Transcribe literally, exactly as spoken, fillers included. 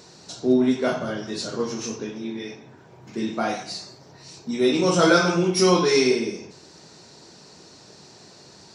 públicas para el desarrollo sostenible del país. Y venimos hablando mucho de